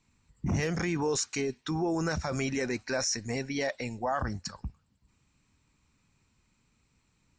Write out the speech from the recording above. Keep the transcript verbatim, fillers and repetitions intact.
Henry Bosque tuvo una familia de clase media en Warrington.